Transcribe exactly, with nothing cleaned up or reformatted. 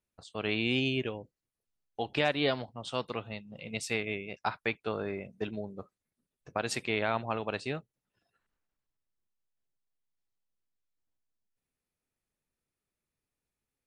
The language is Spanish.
sobrevivir o, o qué haríamos nosotros en, en ese aspecto de- del mundo. ¿Te parece que hagamos algo parecido?